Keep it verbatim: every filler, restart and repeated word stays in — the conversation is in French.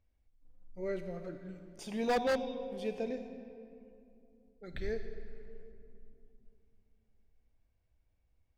Ouais, je me rappelle plus. Celui là-bas, vous y êtes allé? Ok.